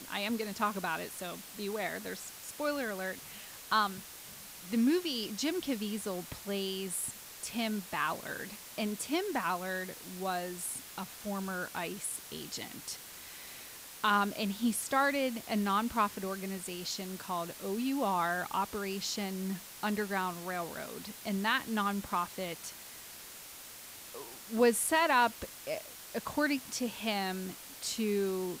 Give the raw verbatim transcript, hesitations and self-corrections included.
I am going to talk about it, so beware. There's spoiler alert. Um, the movie, Jim Caviezel plays Tim Ballard, and Tim Ballard was a former ICE agent. Um, and he started a nonprofit organization called O U R, Operation Underground Railroad. And that nonprofit was set up, according to him, to